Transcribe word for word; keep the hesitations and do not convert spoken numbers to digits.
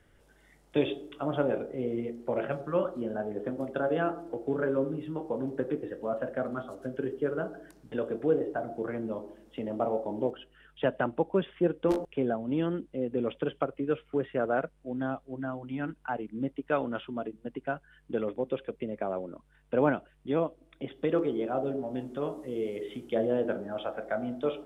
Entonces, vamos a ver, eh, por ejemplo, y en la dirección contraria ocurre lo mismo con un P P que se puede acercar más a un centro-izquierda de lo que puede estar ocurriendo, sin embargo, con Vox. O sea, tampoco es cierto que la unión eh, de los tres partidos fuese a dar una, una unión aritmética, una suma aritmética de los votos que obtiene cada uno. Pero bueno, yo espero que llegado el momento eh, sí que haya determinados acercamientos,